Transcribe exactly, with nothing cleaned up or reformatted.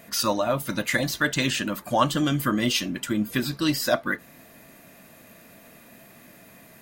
allow for the transportation of quantum information between physically separate